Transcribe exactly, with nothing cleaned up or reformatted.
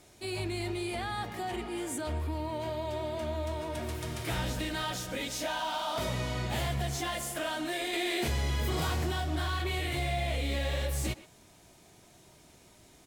Имем якорь и закон. Каждый наш причал — это часть страны.